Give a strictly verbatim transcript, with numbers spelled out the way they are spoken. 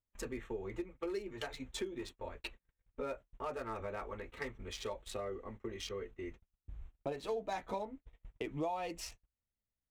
before. He didn't believe it was actually to this bike. But I don't know about that one. It came from the shop, so I'm pretty sure it did. But it's all back on. It rides.